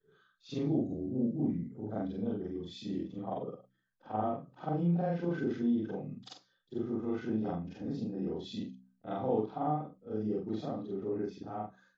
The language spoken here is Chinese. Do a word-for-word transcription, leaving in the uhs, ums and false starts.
星露谷物物语，我感觉那个游戏挺好的，它它应该说是是一种，就是说是养成型的游戏，然后它呃也不像就是说是其他